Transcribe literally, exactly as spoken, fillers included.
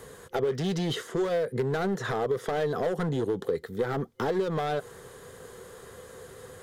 Aber die, die ich vorher genannt habe, fallen auch in die Rubrik. Wir haben alle mal